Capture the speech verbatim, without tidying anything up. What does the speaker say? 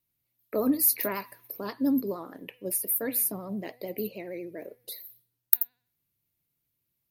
Bonus track "Platinum Blonde" was the first song that Debbie Harry wrote.